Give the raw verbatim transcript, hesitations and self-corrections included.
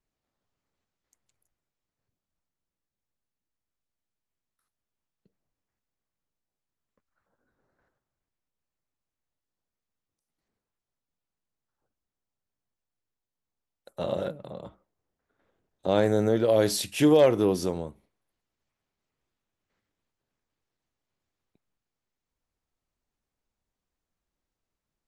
Aa, aynen öyle. I C Q vardı o zaman.